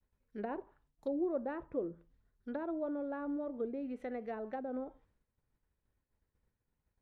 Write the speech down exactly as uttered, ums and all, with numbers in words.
Ndar ko wuro dartol Ndar wono laamorgo leydi Sénégal gaɗano